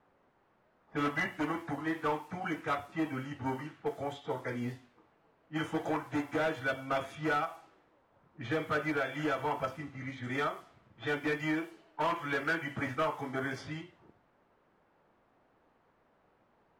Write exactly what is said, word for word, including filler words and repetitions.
C'est le but de nous tourner dans tous les quartiers de Libreville pour qu'on s'organise. Il faut qu'on dégage la mafia. J'aime pas dire Ali avant parce qu'il ne dirige rien. J'aime bien dire entre les mains du président Komberensi.